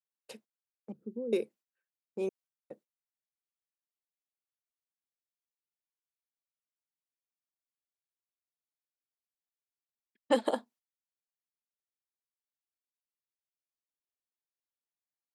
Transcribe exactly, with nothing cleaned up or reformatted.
けすごい、いい